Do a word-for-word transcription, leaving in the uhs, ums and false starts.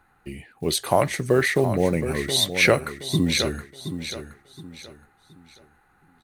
was controversial, controversial morning host Chuck Boozer.